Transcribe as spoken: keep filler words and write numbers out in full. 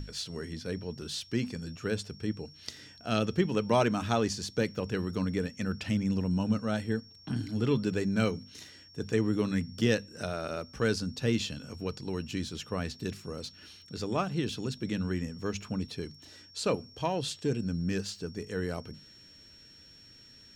where he's able to speak and address the people. Uh, the people that brought him, I highly suspect, thought they were going to get an entertaining little moment right here. Little did they know that they were going to get a presentation of what the Lord Jesus Christ did for us. There's a lot here, so let's begin reading it. Verse twenty-two. So Paul stood in the midst of the Areopagus